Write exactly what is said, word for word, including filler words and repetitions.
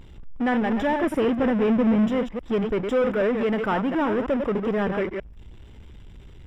நான் நன்றாக செயல்பட வேண்டும் என்று என் பெற்றோர்கள் எனக்கு அதிக அழுத்தம் கொடுக்கிறார்கள்.